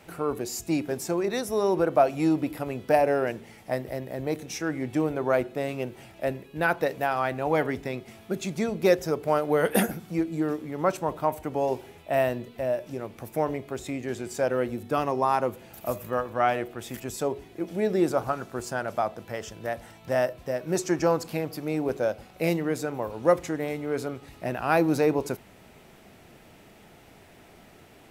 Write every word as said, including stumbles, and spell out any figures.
curve is steep. And so it is a little bit about you becoming better and, and, and, and making sure you're doing the right thing. And, and not that now I know everything, but you do get to the point where you, you're, you're much more comfortable and uh, you know, performing procedures, et cetera. You've done a lot of, of variety of procedures. So it really is one hundred percent about the patient. That, that, that Mister Jones came to me with an aneurysm or a ruptured aneurysm, and I was able to